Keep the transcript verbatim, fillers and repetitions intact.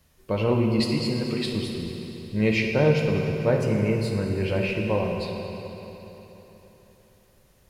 Пожалуй, действительно присутствует, но я считаю, что в этом платье имеется надлежащий баланс.